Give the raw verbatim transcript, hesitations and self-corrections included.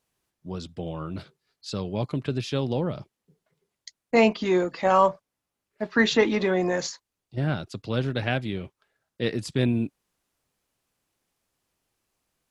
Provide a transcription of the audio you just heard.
was born. So welcome to the show, Laura. Thank you, Cal. I appreciate you doing this. Yeah, it's a pleasure to have you. It's been